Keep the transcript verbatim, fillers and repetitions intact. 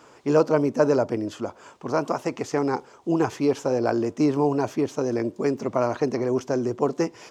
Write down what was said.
y la otra mitad de la península. Por tanto, hace que sea una, una fiesta del atletismo, una fiesta del encuentro para la gente que le gusta el deporte,